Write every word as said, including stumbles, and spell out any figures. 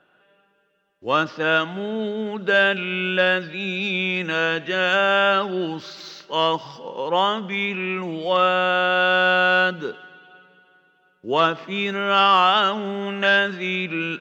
وثمود الذين جابوا الصخر بالواد وفرعون ذي